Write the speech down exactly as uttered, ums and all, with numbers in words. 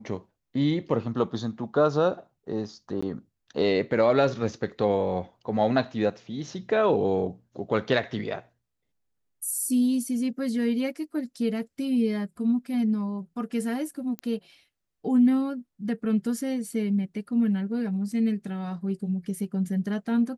Y, por ejemplo, pues en tu casa, este, eh, pero hablas respecto como a una actividad física o, o cualquier actividad. Sí, sí, sí, pues yo diría que cualquier actividad como que no, porque sabes, como que uno de pronto se, se mete como en algo, digamos, en el trabajo y como que se concentra tanto